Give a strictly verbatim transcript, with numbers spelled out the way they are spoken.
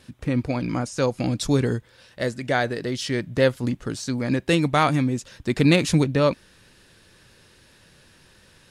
pinpointing myself on Twitter as the guy that they should definitely pursue. And the thing about him is the connection with Duck.